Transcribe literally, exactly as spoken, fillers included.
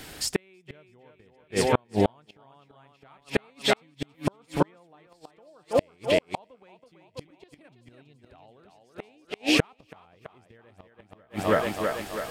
stage of your business. From launch your online shop stage to the first real-life store stage, all the way to, did we just hit a million dollars stage? Shopify is there to help you grow.